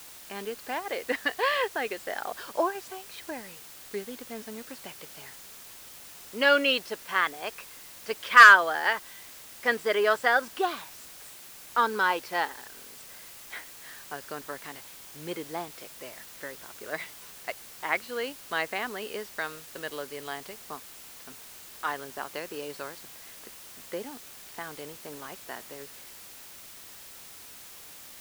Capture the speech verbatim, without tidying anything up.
and it's padded like a cell or a sanctuary. Really depends on your perspective there. No need to panic, to cower. Consider yourselves guests on my terms. I was going for a kind of mid-Atlantic there. Very popular. I, actually, my family is from the middle of the Atlantic. Well, some islands out there, the Azores. But they don't sound anything like that. There's